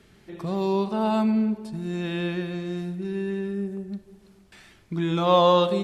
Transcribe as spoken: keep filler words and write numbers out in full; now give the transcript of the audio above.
Coram te, glory